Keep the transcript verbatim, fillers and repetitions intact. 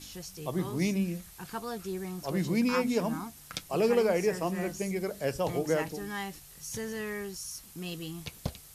अभी हुई नहीं है, अभी हुई नहीं है कि हम अलग अलग आइडिया सामने रखते हैं कि अगर ऐसा हो गया तो